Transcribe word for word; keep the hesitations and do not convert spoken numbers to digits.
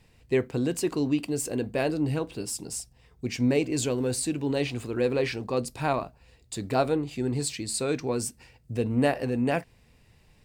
their political weakness and abandoned helplessness, which made Israel the most suitable nation for the revelation of God's power to govern human history. So it was the nat- the nat-